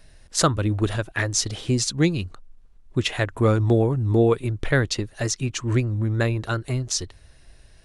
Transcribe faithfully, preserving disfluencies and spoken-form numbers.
somebody would have answered his ringing, which had grown more and more imperative as each ring remained unanswered.